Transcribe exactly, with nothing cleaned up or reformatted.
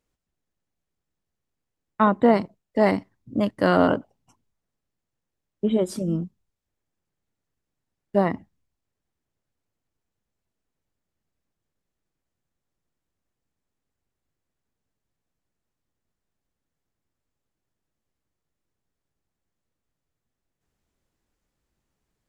哦，对对，那个李雪琴，对，